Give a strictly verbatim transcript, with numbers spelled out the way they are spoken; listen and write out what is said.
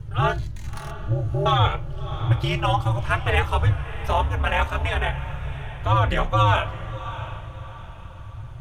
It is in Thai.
ก็เมื่อกี้น้องเขาก็พักไปแล้วเขาไปซ้อมกันมาแล้วครับเนี่ยเนี่ยก็เดี๋ยวก็